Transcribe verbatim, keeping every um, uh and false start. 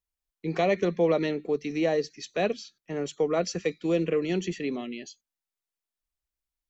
Encara que el poblament quotidià és dispers, en els poblats s'efectuen reunions i cerimònies.